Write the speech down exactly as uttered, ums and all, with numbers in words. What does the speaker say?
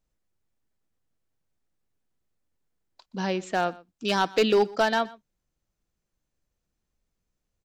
भाई साहब यहाँ पे लोग का ना